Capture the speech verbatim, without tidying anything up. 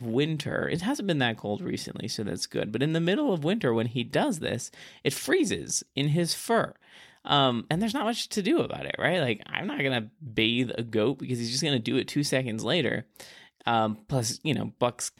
winter, it hasn't been that cold recently, so that's good. But in the middle of winter, when he does this, it freezes in his fur. Um, and there's not much to do about it, right? Like, I'm not going to bathe a goat because he's just going to do it two seconds later. Um, plus, you know, Buck's